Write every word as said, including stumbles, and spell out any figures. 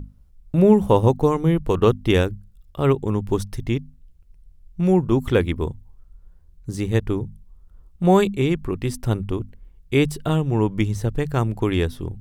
মোৰ সহকৰ্মীৰ পদত্যাগ আৰু অনুপস্থিতিত মোৰ দুখ লাগিব যিহেতু মই এই প্ৰতিষ্ঠানটোত এইচ আৰ মুৰব্বী হিচাপে কাম কৰি আছোঁ।